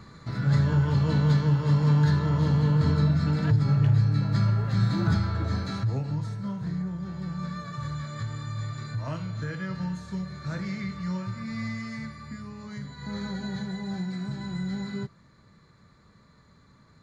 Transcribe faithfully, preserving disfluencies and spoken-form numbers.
Somos novios, mantenemos un cariño limpio y puro.